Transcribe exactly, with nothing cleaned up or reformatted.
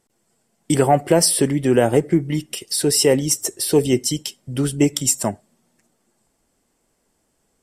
Il remplace celui de la République socialiste soviétique d'Ouzbékistan.